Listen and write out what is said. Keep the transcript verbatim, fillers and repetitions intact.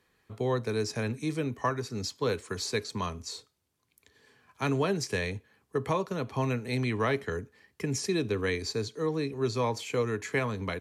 A board that has had an even partisan split for six months. On Wednesday, Republican opponent Amy Reichert conceded the race as early results showed her trailing by